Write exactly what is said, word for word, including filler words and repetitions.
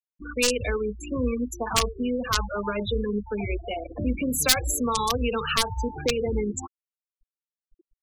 create a routine to help you have a regimen for your day. You can start small. You don't have to create an entire